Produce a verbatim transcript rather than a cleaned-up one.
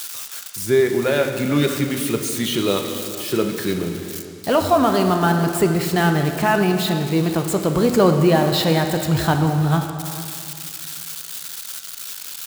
זה אולי הגילוי הכי מפלצתי של המקרים האלה. אלו חומרים אמן מציג בפני האמריקנים שמביאים את ארצות הברית להודיע על השעיית התמיכה באונר"א.